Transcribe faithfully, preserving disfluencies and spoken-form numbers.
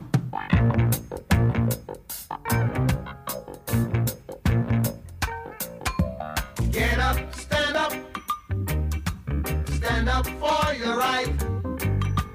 Get up, stand up, stand up for your right.